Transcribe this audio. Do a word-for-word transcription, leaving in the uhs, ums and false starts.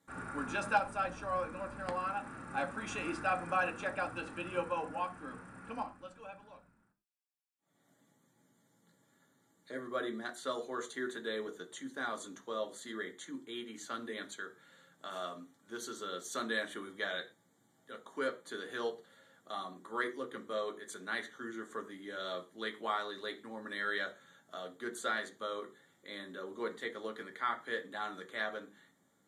We're just outside Charlotte, North Carolina. I appreciate you stopping by to check out this video boat walkthrough. Come on, let's go have a look. Hey everybody, Matt Selhorst here today with the two thousand twelve Sea Ray two eighty Sundancer. Um, this is a Sundancer. We've got it equipped to the hilt. Um, great looking boat. It's a nice cruiser for the uh, Lake Wylie, Lake Norman area. Uh, good sized boat. And uh, we'll go ahead and take a look in the cockpit and down in the cabin.